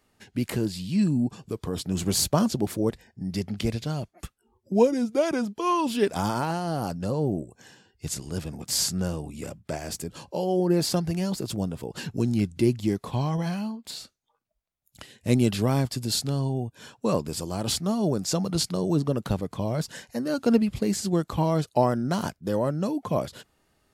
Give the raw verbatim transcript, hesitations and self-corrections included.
because you, the person who's responsible for it, didn't get it up. What is that is bullshit. Ah, no. It's living with snow, you bastard. Oh, there's something else that's wonderful. When you dig your car out and you drive to the snow, well, there's a lot of snow, and some of the snow is going to cover cars, and there are going to be places where cars are not. There are no cars.